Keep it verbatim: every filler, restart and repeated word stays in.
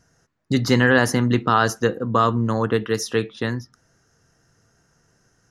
The General Assembly passed the above noted restrictions.